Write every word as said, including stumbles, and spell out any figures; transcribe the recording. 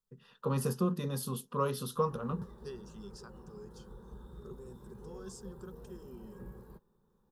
Como dices tú, tiene sus pros y sus contras, ¿no? Sí, sí, exacto, de hecho. Pero que entre todo eso yo creo que